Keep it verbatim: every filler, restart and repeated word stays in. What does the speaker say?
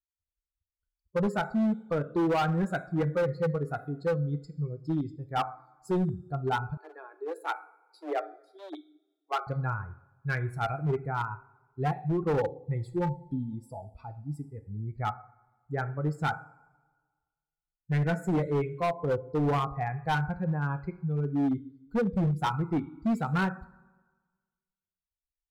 บริษัทที่เปิดตัวเนื้อสัตว์เทียมก็อย่างเช่นบริษัท Future Meat Technologies นะครับซึ่งกำลังพัฒนาเนื้อสัตว์เทียมที่วางจำหน่ายในสหรัฐอเมริกาและยุโรปในช่วงปีสองพันยี่สิบเอ็ดนี้ครับอย่างบริษัทในรัสเซียเองก็เปิดตัวแผนการพัฒนาเทคโนโลยีเครื่องพิมพ์สามมิติที่สามารถ